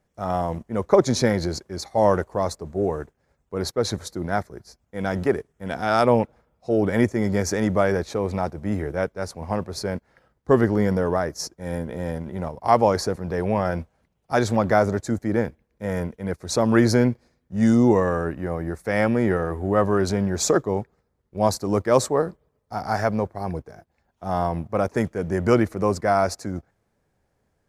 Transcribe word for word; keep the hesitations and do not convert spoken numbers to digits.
Um, you know, coaching change is, is hard across the board, but especially for student athletes. And I get it. And I, I don't hold anything against anybody that chose not to be here. That that's one hundred percent perfectly in their rights. And and you know, I've always said from day one, I just want guys that are two feet in. And and if for some reason you or you know your family or whoever is in your circle wants to look elsewhere, I, I have no problem with that. Um, but I think that the ability for those guys to